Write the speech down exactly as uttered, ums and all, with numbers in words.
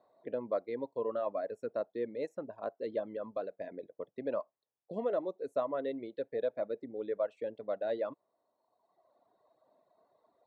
ඉටම් වගේම කොරෝනා වෛරස තත්ත්වය මේ සඳහාත් යම් යම් බලපෑම් එල්ල කොට තිබෙනවා. කොහොම නමුත් සාමාන්‍යයෙන් මීට පෙර පැවති මූල්‍ය වර්ෂයන්ට වඩා යම්